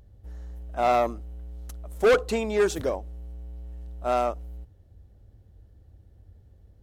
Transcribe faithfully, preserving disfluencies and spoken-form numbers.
Um, fourteen years ago, uh,